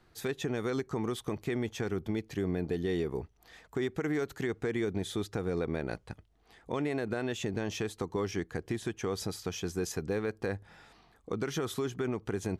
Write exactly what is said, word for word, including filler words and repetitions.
Posvećena je velikom ruskom kemičaru Dmitriju Mendeljejevu, koji je prvi otkrio periodni sustav elemenata. On je na današnji dan šestog ožujka tisuću osamsto šezdeset devete održao službenu prezentaciju